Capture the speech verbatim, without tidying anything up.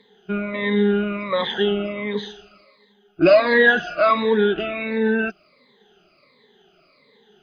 المحيص لا يسأم الإنسان